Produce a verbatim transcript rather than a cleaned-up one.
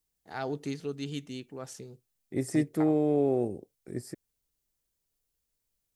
Ah, o título de ridículo, assim. E se E tal. tu. E se